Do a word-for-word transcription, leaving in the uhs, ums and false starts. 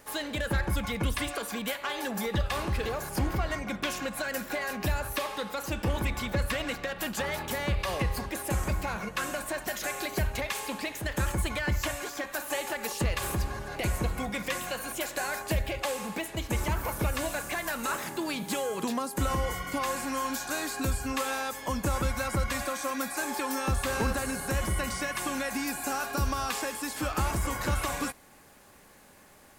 Jeder sagt zu dir, du siehst aus wie der eine weirde Onkel, der aus Zufall im Gebüsch mit seinem Fernglas sorgt. Und was für positiver Sinn, ich wette J K. Oh. Der Zug ist abgefahren, anders heißt ein schrecklicher Text. Du klingst nach achtziger, ich hätte dich etwas älter geschätzt. Denkst noch, du gewinnst, das ist ja stark, J K O. Du bist nicht nicht anfassbar, nur was keiner macht, du Idiot. Du machst Blaupausen und Strichlisten-Rap und Doppelglas hat dich doch schon mit Zimt, Junge. Und deine Selbsteinschätzung, ey, die ist hart am Arsch. Hältst dich für ach so krass, doch bis